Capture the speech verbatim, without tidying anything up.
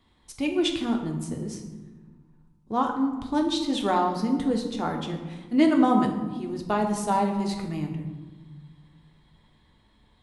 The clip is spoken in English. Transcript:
Distinguished countenances, Lawton plunged his rowels into his charger, and in a moment he was by the side of his commander.